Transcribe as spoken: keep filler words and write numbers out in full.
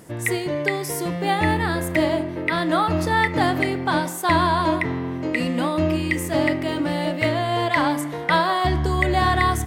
Si tú supieras que anoche te vi pasar y no quise que me vieras, a él tú le harás